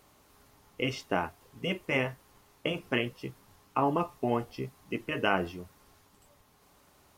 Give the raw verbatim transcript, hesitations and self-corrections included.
Está de pé em frente a uma ponte de pedágio.